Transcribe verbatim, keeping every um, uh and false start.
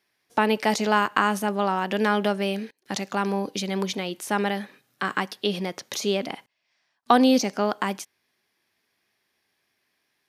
Panikařila a zavolala Donaldovi a řekla mu, že nemůže najít Summer a ať i hned přijede. On jí řekl, ať